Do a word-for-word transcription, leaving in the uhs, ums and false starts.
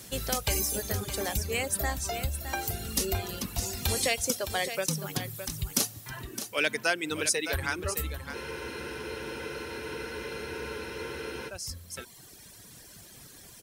que disfruten mucho las fiestas, fiestas y mucho éxito para el próximo año. Hola, ¿qué tal? Mi nombre es Eric Alejandro.